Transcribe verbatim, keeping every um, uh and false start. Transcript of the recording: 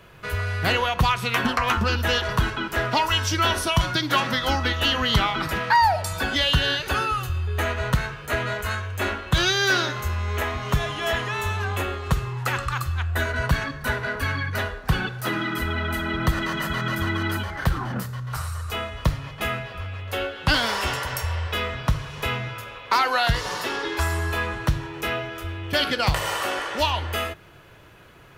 Anyway, pass it to people and plenty. Original something jumping all the area. Yeah, yeah. Take it out. One.